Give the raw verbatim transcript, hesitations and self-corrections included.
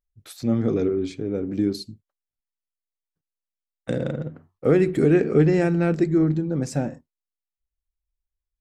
Tutunamıyorlar öyle şeyler biliyorsun. Ee, öyle öyle öyle yerlerde gördüğümde mesela